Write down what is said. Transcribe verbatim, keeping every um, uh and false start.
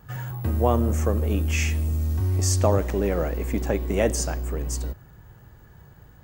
one from each historical era. If you take the EDSAC, for instance,